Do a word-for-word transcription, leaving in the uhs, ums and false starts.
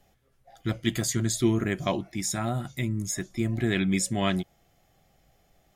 La aplicación estuvo rebautizada en septiembre del mismo año.